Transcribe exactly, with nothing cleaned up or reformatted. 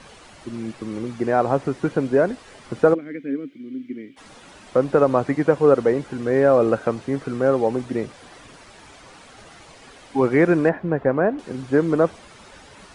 تمنمية جنيه على حسب السيشنز يعني، بس اغلى حاجه تقريبا تمنمية جنيه. فانت لما هتيجي تاخد اربعين في المية ولا خمسين في المية اربعمية جنيه. وغير ان احنا كمان الجيم نفسه